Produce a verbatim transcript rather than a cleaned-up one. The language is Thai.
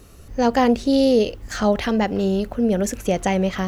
แล้วการที่เขาทำแบบนี้คุณเหมียวรู้สึกเสียใจไหมคะ